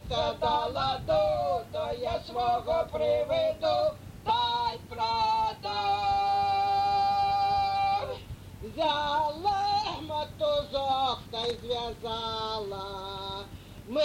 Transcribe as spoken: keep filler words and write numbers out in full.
Та до ладу, то я свого приведу, та й продам. Взяла мотузок та й зв'язала.